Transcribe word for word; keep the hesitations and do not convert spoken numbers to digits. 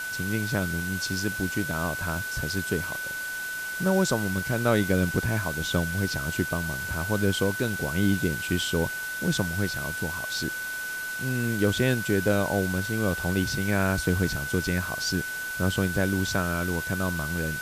情境下呢，你其实不去打扰他才是最好的。那为什么我们看到一个人不太好的时候，我们会想要去帮忙他，或者说更广义一点去说，为什么会想要做好事？嗯，有些人觉得哦，我们是因为有同理心啊，所以会想做这件好事。然后说你在路上啊，如果看到盲人，